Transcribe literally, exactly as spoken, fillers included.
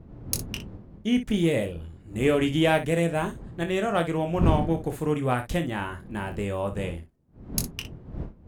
E P L nĩyo rigi ya Ngeretha na nĩ ĩroragĩrwo mũno gũkũ bũrũri wa Kenya na thĩ yothe.